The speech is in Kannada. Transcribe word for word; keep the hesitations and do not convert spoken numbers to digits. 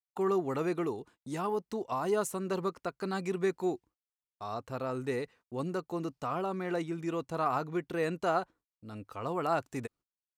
ಹಾಕ್ಕೊಳೋ ಒಡವೆಗಳು ಯಾವತ್ತೂ ಆಯಾ ಸಂದರ್ಭಕ್ ತಕ್ಕನಾಗಿರ್ಬೇಕು, ಆ ಥರ ಅಲ್ದೇ ಒಂದಕ್ಕೊಂದು ತಾಳಮೇಳ ಇಲ್ದಿರೋ ಥರ ಆಗ್ಬಿಟ್ರೆ ಅಂತ ನಂಗ್ ಕಳವಳ ಆಗ್ತಿದೆ.